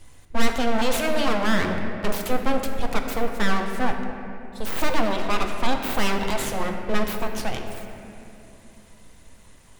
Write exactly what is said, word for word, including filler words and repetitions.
Walking leisurely along and stooping to pick up some foul food, he suddenly heard a faint sound as one amongst the trees.